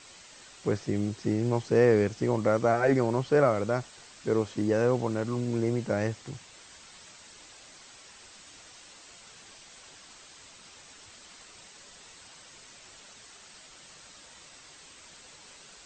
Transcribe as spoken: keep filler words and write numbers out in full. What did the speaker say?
Pues sí, sí, no sé, ver si contrata a alguien o no sé, la verdad. Pero sí ya debo ponerle un límite a esto.